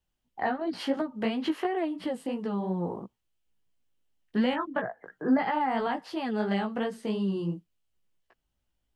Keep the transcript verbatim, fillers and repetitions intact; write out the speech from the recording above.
É um estilo bem diferente, assim, do. Lembra. le- É, latino, lembra, assim.